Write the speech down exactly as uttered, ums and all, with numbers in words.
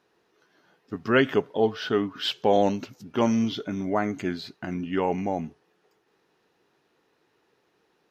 The breakup also spawned Guns and Wankers and Your Mum.